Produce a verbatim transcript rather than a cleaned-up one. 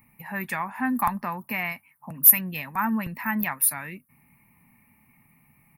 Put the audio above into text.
去咗香港島嘅洪聖爺灣泳灘游水